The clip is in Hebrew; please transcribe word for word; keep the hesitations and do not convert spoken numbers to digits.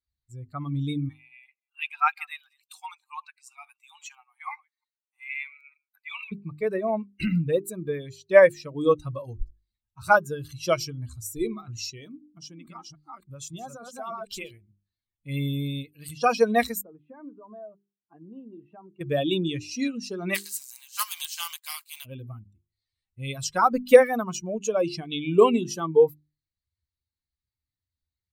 זה כמה מילים רגע רק כדי לתחום את גבולות הגזרה בדיון שלנו היום. הדיון מתמקד היום בעצם בשתי האפשרויות הבאות. אחת זה רכישה של נכסים על שם, מה שנקרא, והשנייה זה השקעה בקרן. רכישה של נכס על שם זה אומר אני נרשם כבעלים ישיר של הנכס הזה, נרשם במרשם המקרקעין הרלוונטי. השקעה בקרן המשמעות שלה היא שאני לא נרשם באופן